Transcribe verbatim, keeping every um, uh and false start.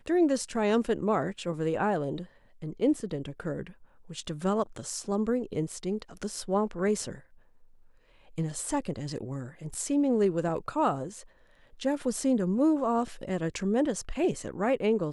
During this triumphant march over the island, an incident occurred which developed the slumbering instinct of the swamp racer. In a second, as it were, and seemingly without cause, Jeff was seen to move off at a tremendous pace at right angles